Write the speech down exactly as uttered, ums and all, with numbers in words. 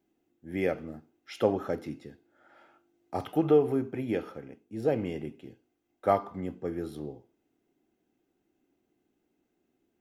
Верно. Что вы хотите? Откуда вы приехали? Из Америки. Как мне повезло.